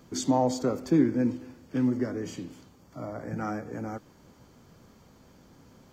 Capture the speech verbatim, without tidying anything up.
the small stuff too, then then we've got issues. Uh, and I and I.